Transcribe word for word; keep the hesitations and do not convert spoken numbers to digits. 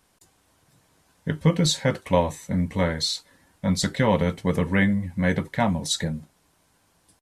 He put his headcloth in place and secured it with a ring made of camel skin.